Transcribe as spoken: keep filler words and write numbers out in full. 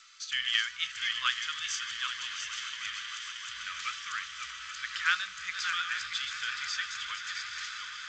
Studio, if you'd like to listen, you'll listen. Number three, the Canon PIXMA M G thirty-six twenty.